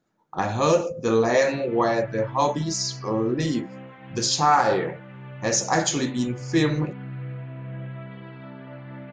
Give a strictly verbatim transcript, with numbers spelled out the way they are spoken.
I heard the land where the hobbits live, the Shire, has actually been filmed.